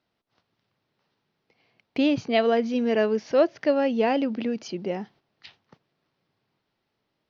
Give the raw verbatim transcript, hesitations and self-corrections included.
песня владимира высоцкого я люблю тебя